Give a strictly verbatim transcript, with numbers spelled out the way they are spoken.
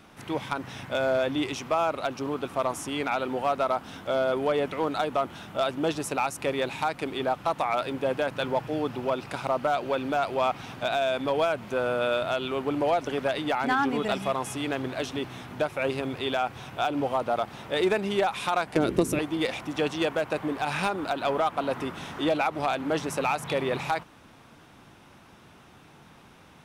مفتوحا لإجبار الجنود الفرنسيين على المغادرة، ويدعون أيضا المجلس العسكري الحاكم إلى قطع إمدادات الوقود والكهرباء والماء ومواد والمواد الغذائية عن نعم الجنود الفرنسيين من أجل دفعهم إلى المغادرة. إذن هي حركة تصعيدية احتجاجية باتت من أهم الأوراق التي يلعبها المجلس العسكري الحاكم.